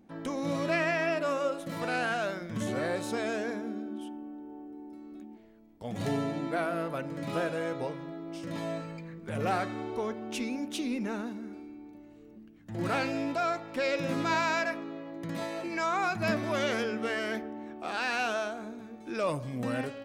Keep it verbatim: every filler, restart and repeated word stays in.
Toreros franceses conjugaban verbos de la Cochinchina, jurando que el mar no devuelve a los muertos.